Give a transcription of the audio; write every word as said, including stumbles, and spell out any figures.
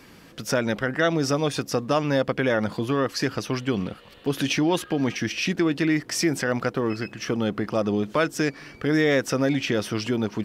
В специальные программы заносятся данные о популярных узорах всех осужденных, после чего с помощью считывателей, к сенсорам которых заключенные прикладывают пальцы, проверяется наличие осужденных в